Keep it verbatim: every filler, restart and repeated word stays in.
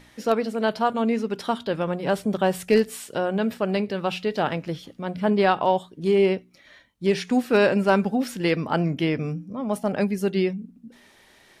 So habe ich das in der Tat noch nie so betrachtet, wenn man die ersten drei Skills äh, nimmt von LinkedIn, was steht da eigentlich? Man kann die ja auch je, je Stufe in seinem Berufsleben angeben. Man muss dann irgendwie so die